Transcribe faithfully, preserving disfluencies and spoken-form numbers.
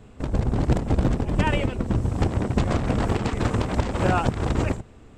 I can't even. Yeah.